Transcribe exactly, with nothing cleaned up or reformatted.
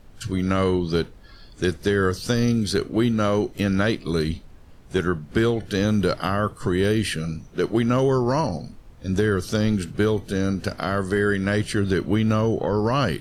We know that that there are things that we know innately that are built into our creation that we know are wrong. And there are things built into our very nature that we know are right.